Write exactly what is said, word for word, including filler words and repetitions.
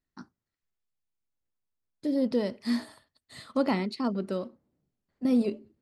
对对对，我感觉差不多。那有